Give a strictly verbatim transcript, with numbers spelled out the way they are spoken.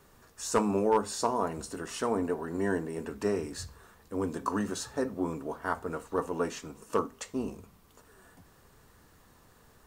some more signs that are showing that we're nearing the end of days and when the grievous head wound will happen of Revelation thirteen.